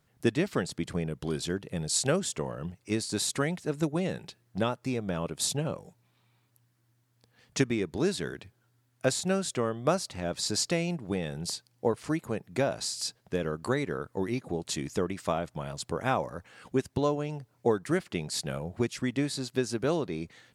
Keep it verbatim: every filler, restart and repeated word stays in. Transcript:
The difference between a blizzard and a snowstorm is the strength of the wind, not the amount of snow. To be a blizzard, a snowstorm must have sustained winds or frequent gusts that are greater or equal to thirty-five miles per hour, with blowing or drifting snow which reduces visibility